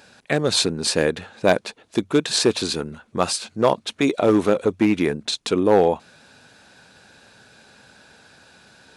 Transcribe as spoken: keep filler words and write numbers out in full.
Emerson said that the good citizen must not be over-obedient to law.